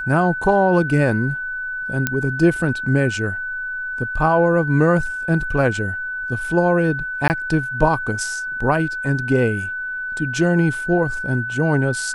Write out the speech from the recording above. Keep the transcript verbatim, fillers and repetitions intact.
Now call again, and with a different measure, the power of mirth and pleasure, the florid, active Bacchus, bright and gay, to journey forth and join us